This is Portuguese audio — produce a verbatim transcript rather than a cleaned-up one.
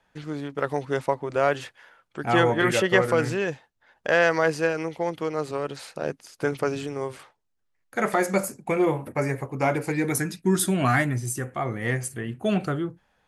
inclusive para concluir a faculdade, porque Ah, o eu, eu cheguei a obrigatório, né? fazer, é, mas é, não contou nas horas, aí tô tendo que fazer de novo. Cara, faz bast... quando eu fazia faculdade, eu fazia bastante curso online, assistia palestra e conta, viu?